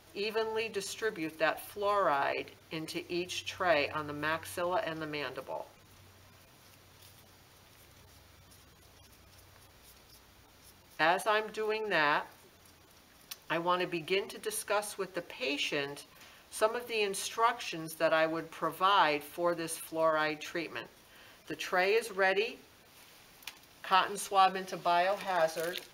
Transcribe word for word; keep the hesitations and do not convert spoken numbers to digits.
Evenly distribute that fluoride into each tray on the maxilla and the mandible. As I'm doing that, I want to begin to discuss with the patient some of the instructions that I would provide for this fluoride treatment. The tray is ready. Cotton swab into Biohazard.